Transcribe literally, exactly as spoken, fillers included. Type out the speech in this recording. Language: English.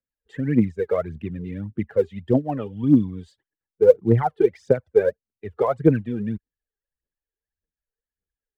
opportunities that God has given you, because you don't want to lose the, we have to accept that if God's going to do a new